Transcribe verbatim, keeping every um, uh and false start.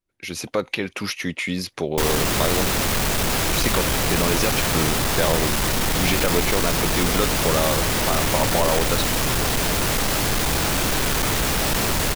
Je sais pas quelle touche tu utilises pour, euh, par exemple, tu sais quand tu es dans les airs, tu peux faire euh, bouger ta voiture d'un côté ou de l'autre pour la, par, par rapport à la rotation.